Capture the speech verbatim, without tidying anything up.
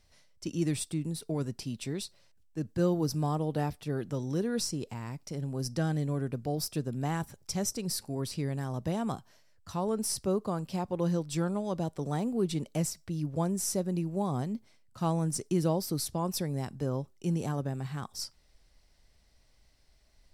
to either students or the teachers. The bill was modeled after the Literacy Act and was done in order to bolster the math testing scores here in Alabama. Collins spoke on Capitol Hill Journal about the language in S B one seventy-one. Collins is also sponsoring that bill in the Alabama House.